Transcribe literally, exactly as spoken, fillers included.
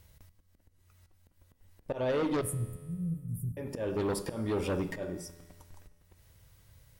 Para ello, fue diferente al de los cambios radicales.